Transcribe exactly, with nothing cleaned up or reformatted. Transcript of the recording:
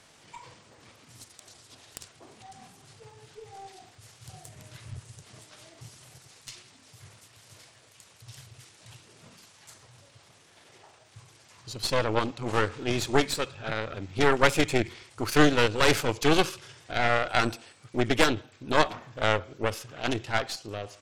As I've said, I want over these weeks that uh, I'm here with you to go through the life of Joseph, uh, and we begin not uh, with any text that